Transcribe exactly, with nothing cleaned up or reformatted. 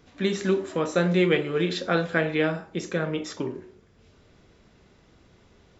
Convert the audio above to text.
Please Look For Sunday when YOU REACH Al Khairiah Islamic School